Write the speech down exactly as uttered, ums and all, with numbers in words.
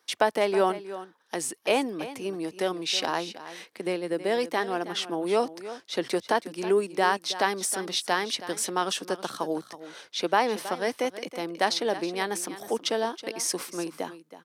משפט העליון, אז אין מתאים יותר משי כדי לדבר איתנו על המשמעויות של טיוטת גילוי דעת שתיים עשרים ושתיים שפרסמה רשות התחרות, שבה היא מפרטת את העמדה שלה בעניין הסמכות שלה לאיסוף מידע.